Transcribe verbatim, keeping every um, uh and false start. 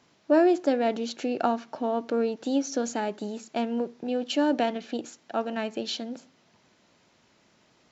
Where IS The Registry of Co Operative Societies and Mutual Benefits Organisations